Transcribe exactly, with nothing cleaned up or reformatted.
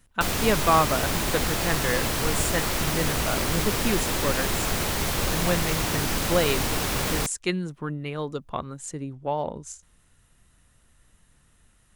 Alia-Baba, the pretender, was sent to Nineveh with a few supporters, and when they had been flayed, their skins were nailed upon the city walls.